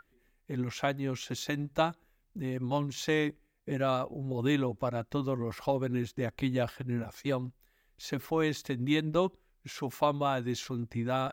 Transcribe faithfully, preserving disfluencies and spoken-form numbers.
En los años sesenta, eh, Montse era un modelo para todos los jóvenes de aquella generación. Se fue extendiendo su fama de santidad